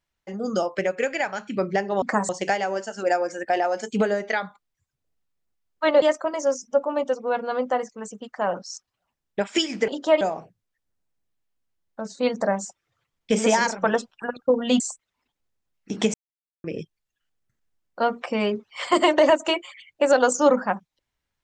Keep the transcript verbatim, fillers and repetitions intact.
el mundo, pero creo que era más tipo en plan como Casi. se cae la bolsa, sube la bolsa, se cae la bolsa, tipo lo de Trump. Bueno, ¿qué harías con esos documentos gubernamentales clasificados? Los filtros, ¿Y qué harías? Los filtras, que se los, los, arme los publicas. y que se arme. Ok, dejas que eso lo surja.